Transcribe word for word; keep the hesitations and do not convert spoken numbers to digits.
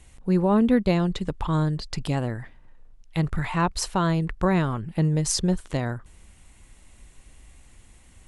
We wander down to the pond together, and perhaps find Brown and Miss Smith there.